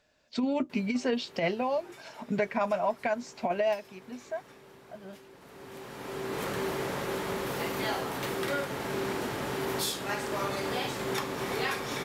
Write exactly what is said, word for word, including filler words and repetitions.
zu dieser Stellung und da kann man auch ganz tolle Ergebnisse. Also ja.